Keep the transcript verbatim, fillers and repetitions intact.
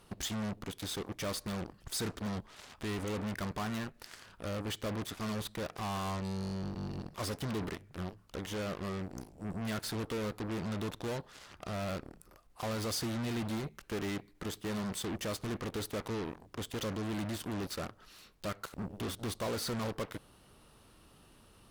přímo prostě se účastnil v srpnu ty volební kampaně ve štábu Cichanovské a, a zatím dobrý. No. Takže nějak se ho to jakoby nedotklo, ale zase jiní lidi, kteří prostě jenom se účastnili protestu jako prostě řadoví lidi z ulice, tak dostali se naopak